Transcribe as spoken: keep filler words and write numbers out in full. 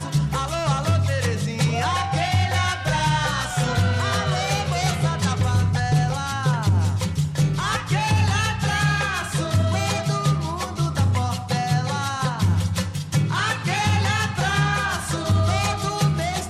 Alô, alô, Terezinha, aquele abraço. Alô, moça da favela, aquele abraço. Todo mundo da Portela, aquele abraço. Todo mês